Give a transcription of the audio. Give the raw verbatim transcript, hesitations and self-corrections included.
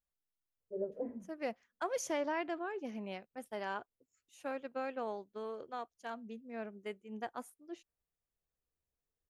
Böyle- Tabii ama şeyler de var ya hani mesela şöyle böyle oldu ne yapacağım bilmiyorum dediğinde aslında